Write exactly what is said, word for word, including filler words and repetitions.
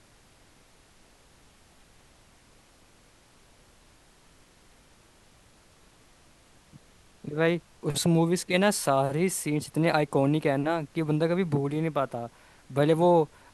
भाई उस मूवीज के ना सारे सीन्स इतने आइकॉनिक है ना कि बंदा कभी भूल ही नहीं पाता। भले वो